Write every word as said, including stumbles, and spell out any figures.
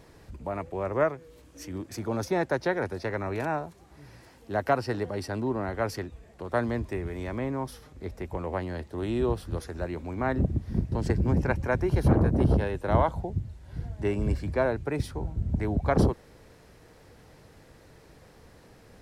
Van a poder ver, si, si conocían esta chacra, esta chacra no había nada. La cárcel de Paysandú, una cárcel totalmente venida menos, este, con los baños destruidos, los celarios muy mal. Entonces nuestra estrategia es una estrategia de trabajo, de dignificar al preso, de buscar soluciones.